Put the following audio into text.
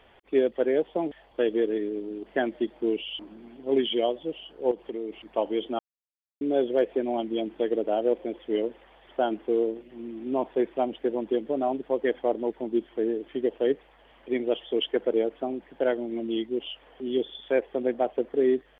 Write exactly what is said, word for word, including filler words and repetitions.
que apareçam. Vai haver cânticos religiosos, outros talvez não, mas vai ser num ambiente agradável, penso eu. Portanto, não sei se vamos ter bom tempo ou não, de qualquer forma o convite fica feito. Pedimos às pessoas que apareçam, que tragam amigos e o sucesso também passa por aí.